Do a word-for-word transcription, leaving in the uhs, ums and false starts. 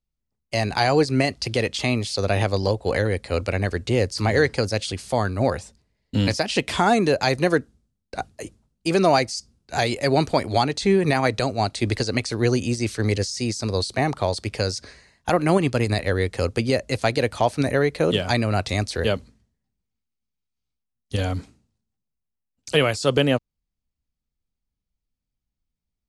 And I always meant to get it changed so that I have a local area code, but I never did. So my area code is actually far north. Mm. And it's actually kind of, I've never, even though I, I at one point wanted to, now I don't want to because it makes it really easy for me to see some of those spam calls because I don't know anybody in that area code. But yet, if I get a call from that area code, yeah. I know not to answer it. Yep. Yeah. Anyway, so Benioff.